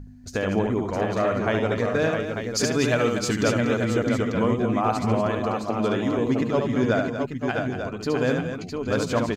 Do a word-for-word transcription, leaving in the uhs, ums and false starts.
understand what your goals are and how you're going to get there, simply head over to w w w dot mobile mastermind dot com dot a u. We can help you do that. But until then, let's jump in.